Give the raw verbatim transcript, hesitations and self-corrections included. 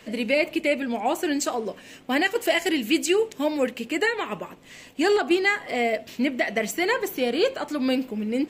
تدريبات كتاب المعاصر ان شاء الله، وهناخد في اخر الفيديو هوم ورك كده مع بعض. يلا بينا آه نبدا درسنا، بس يا ريت اطلب منكم ان